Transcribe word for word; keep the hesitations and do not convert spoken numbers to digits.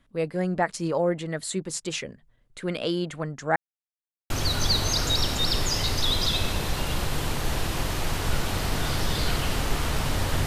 We are going back to the origin of superstition, to an age when dragons...